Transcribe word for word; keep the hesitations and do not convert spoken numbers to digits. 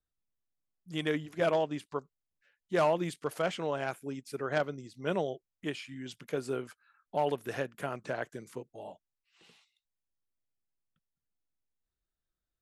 you know, you've got all these, pro- yeah, all these professional athletes that are having these mental issues because of all of the head contact in football.